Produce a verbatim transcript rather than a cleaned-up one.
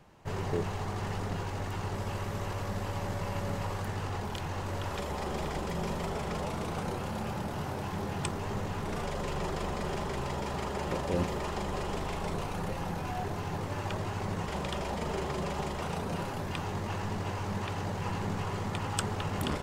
Cool. Okay.